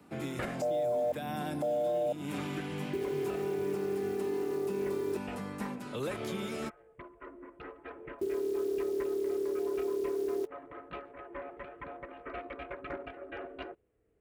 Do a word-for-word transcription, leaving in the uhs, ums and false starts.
Letí